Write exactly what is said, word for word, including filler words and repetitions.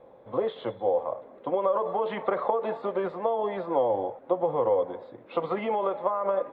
ближче Бога. Тому народ Божий приходить сюди знову і знову, до Богородиці, щоб за її молитвами